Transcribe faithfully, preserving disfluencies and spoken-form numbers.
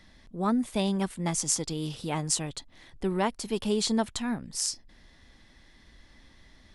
"One thing of necessity," he answered, "the rectification of terms."